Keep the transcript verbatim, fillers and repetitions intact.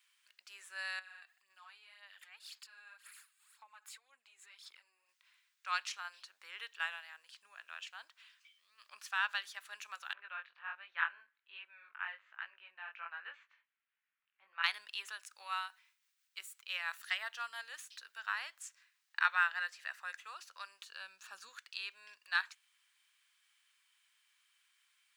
diese neue rechte Formation, die sich in Deutschland bildet, leider ja nicht nur in Deutschland. Und zwar, weil ich ja vorhin schon mal so angedeutet habe, Jan eben als angehender Journalist. In meinem Eselsohr ist er freier Journalist bereits, aber relativ erfolglos und ähm, versucht eben nach